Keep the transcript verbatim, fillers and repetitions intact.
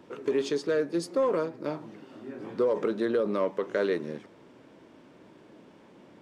Перечисляет из Тора, да, до определенного поколения.